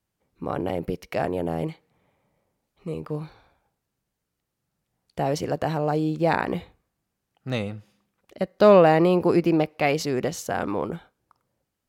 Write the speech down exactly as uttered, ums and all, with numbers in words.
mä oon näin pitkään ja näin niin kuin täysillä tähän lajiin jäänyt. Niin. Että tolleen niin kuin ytimekkäisyydessään mun